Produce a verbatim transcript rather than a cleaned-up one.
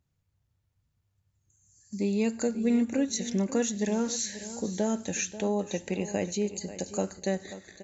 да я как бы не против но каждый раз куда то что то переходить это как то